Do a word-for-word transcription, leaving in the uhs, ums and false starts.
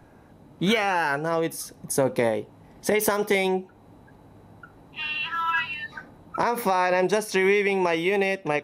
Yeah, now it's it's okay. Say something. Hey, how are you? I'm fine. I'm just reviewing my unit, my